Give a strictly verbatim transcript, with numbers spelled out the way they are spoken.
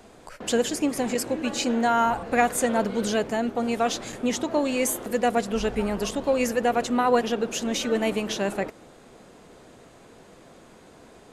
Przede wszystkim chcę się skupić na pracy nad budżetem, ponieważ nie sztuką jest wydawać duże pieniądze, sztuką jest wydawać małe, żeby przynosiły największe efekty.